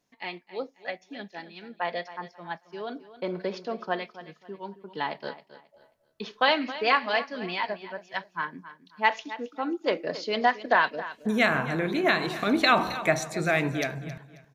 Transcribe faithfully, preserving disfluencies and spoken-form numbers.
ein großes I T-Unternehmen bei der Transformation in Richtung kollektive Führung begleitet. Ich freue mich sehr, heute mehr darüber zu erfahren. Herzlich willkommen, Silke. Schön, dass du da bist. Ja, hallo Lea. Ich freue mich auch, Gast zu sein hier.